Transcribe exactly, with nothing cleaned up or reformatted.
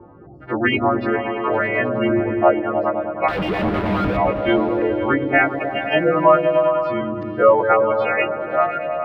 three hundred brand new items. I'll do a recap at the end of the month to know how much I uh,